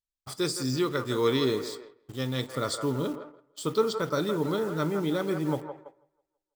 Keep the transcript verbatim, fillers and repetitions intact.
αυτές τις δύο κατηγορίες για να εκφραστούμε, στο τέλος καταλήγουμε να μην μιλάμε δημοκρατία.